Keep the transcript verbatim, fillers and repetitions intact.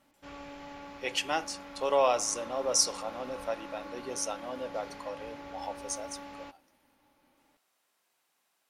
حکمت تو را از زنا و سخنان فریبندهی زنان بدکاره محافظت میکند.